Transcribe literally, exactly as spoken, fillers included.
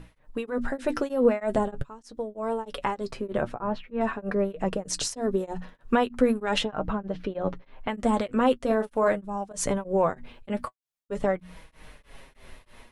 We were perfectly aware that a possible warlike attitude of Austria-Hungary against Serbia might bring Russia upon the field, and that it might therefore involve us in a war, in accordance with our